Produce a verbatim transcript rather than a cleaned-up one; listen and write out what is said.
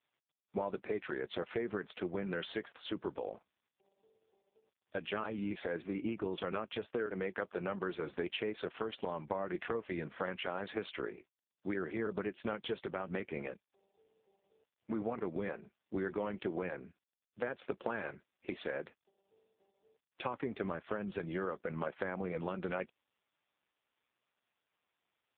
while the Patriots are favorites to win their sixth Super Bowl. Ajayi says the Eagles are not just there to make up the numbers as they chase a first Lombardi trophy in franchise history. We're here, but it's not just about making it. We want to win. We're going to win. That's the plan, he said. Talking to my friends in Europe and my family in London, I